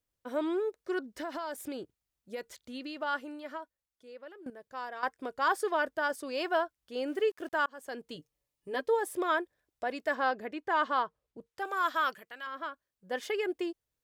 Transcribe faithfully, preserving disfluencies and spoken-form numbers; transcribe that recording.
अहं क्रुद्धः अस्मि यत् टी.वी.वाहिन्यः केवलं नकारात्मकासु वार्तासु एव केन्द्रीकृताः सन्ति, न तु अस्मान् परितः घटिताः उत्तमाः घटनाः दर्शयन्ति।